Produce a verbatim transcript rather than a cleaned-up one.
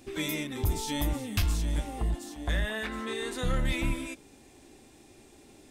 being wishing and misery.